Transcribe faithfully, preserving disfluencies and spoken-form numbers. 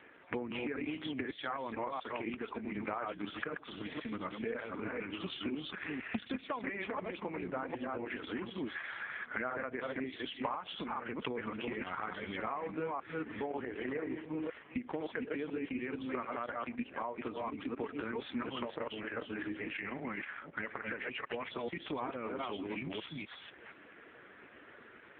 Bom dia muito especial à nossa querida comunidade dos Campos do Ensino da Serra, do Rio Grande do Sul, especialmente à minha comunidade de Bom Jesus. Agradecer esse espaço no retorno aqui à Rádio Esmeralda, bom revelo, e com certeza iremos tratar aqui de pautas muito importantes, não só para os projetos de região, mas para que a gente possa situar os ouvintes